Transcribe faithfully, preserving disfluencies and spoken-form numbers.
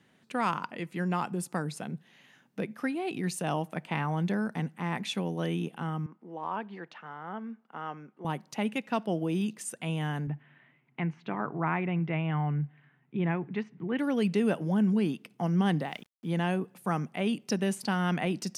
Try if you're not this person. But create yourself a calendar and actually um, log your time. Um, like take a couple weeks and and start writing down, you know, just literally do it one week on Monday, you know, from eight to this time, eight to